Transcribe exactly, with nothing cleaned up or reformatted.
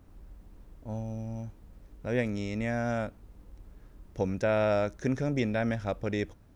อ๋อแล้วอย่างนี้เนี่ยผมจะขึ้นเครื่องบินได้ไหมครับพอดี